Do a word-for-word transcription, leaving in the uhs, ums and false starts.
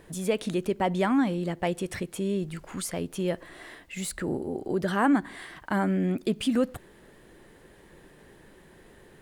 Il disait qu'il n'était pas bien et il n'a pas été traité. Et du coup, ça a été jusqu'au au drame. Euh, et puis l'autre...